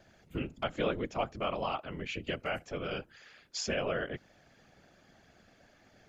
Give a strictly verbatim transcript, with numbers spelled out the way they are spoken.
I feel like we talked about a lot, and we should get back to the Sailor